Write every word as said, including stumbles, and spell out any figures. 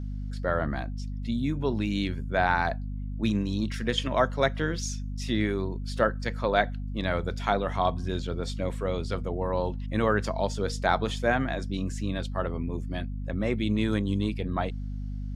experiments. Do you believe that we need traditional art collectors to start to collect, you know, the Tyler Hobbses or the Snowfros of the world in order to also establish them as being seen as part of a movement that may be new and unique and might